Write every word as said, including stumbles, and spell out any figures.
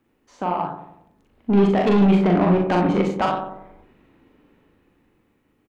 niistä ihmisten ohittamisista